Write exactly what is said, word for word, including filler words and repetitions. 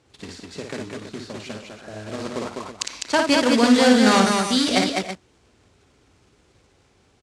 Ciao Pietro, buongiorno. Sì, è...